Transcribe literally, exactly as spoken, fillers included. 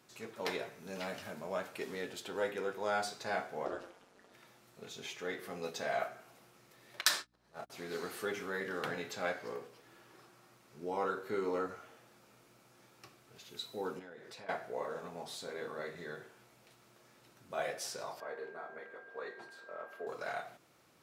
Oh yeah, and then I had my wife get me a, just a regular glass of tap water. This is straight from the tap, not through the refrigerator or any type of water cooler. It's just ordinary tap water, and I'm going to set it right here by itself. I did not make a plate uh, for that.